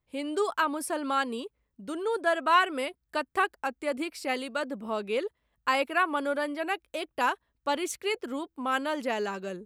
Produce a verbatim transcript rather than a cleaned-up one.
हिन्दू आ मुसलमानी, दुनू दरबारमे कत्थक अत्यधिक शैलीबद्ध भऽ गेल आ एकरा मनोरञ्जनक एकटा परिष्कृत रूप मानल जाय लागल।